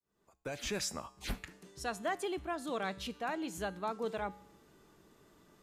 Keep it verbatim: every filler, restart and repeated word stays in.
Да честно. Создатели «Прозора» отчитались за два года работы.